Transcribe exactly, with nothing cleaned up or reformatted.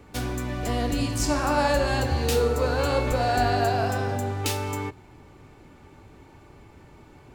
Any tie that you will bear.